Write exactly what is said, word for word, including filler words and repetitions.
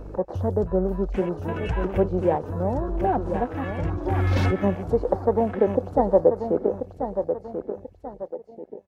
Potrzeby, by lubić i lubić i podziwiać. No, mam, chyba każdy ma. Jednak jesteś osobą krytyczną wobec siebie.